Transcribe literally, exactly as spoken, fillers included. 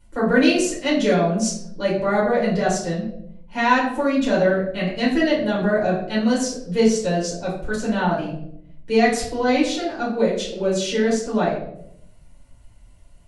For Bernice and Jones, like Barbara and Dustin, had for each other an infinite number of endless vistas of personality, the exploration of which was sheerest delight.